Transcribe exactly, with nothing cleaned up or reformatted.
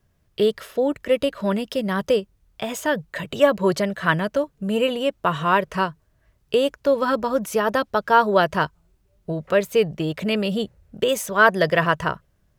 एक food critic होने के नाते, ऐसा घटिया भोजन खाना तो मेरे लिए पहाड़ था। एक तो वह बहुत ज्यादा पका हुआ था, ऊपर से देखने में ही बेस्वाद लग रहा था।